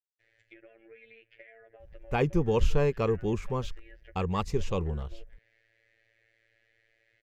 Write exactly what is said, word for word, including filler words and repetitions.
তাই তো বর্ষায় কারোর পৌষ মাস আর মাছের সর্বনাশ।